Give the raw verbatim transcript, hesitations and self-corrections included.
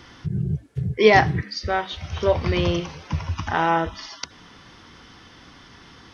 Yeah, slash plot me ads.